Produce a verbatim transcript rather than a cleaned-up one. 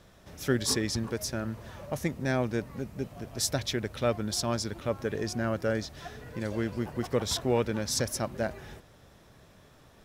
through the season, but um, I think now the, the, the, the stature of the club and the size of the club that it is nowadays, you know, we, we've, we've got a squad and a setup that